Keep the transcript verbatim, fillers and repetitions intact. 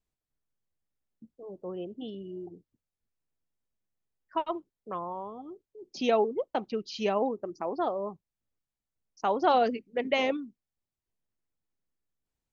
Rồi tối đến thì không, nó chiều nhất, tầm chiều chiều tầm sáu giờ. Sáu giờ thì cũng đến đêm.